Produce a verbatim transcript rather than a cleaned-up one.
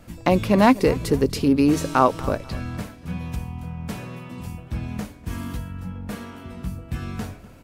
and connect it to the T V's output.